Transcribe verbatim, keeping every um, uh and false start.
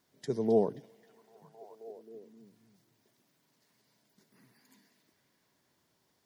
to the Lord.